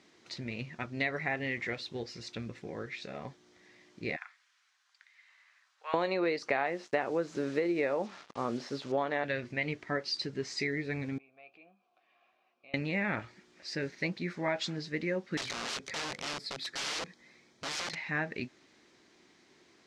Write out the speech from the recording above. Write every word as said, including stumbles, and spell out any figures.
to me. I've never had an adjustable system before, so yeah. Well, anyways, guys, that was the video. Um, this is one out of many parts to this series I'm going to be making. And yeah, so thank you for watching this video. Please like, comment, and subscribe. And have a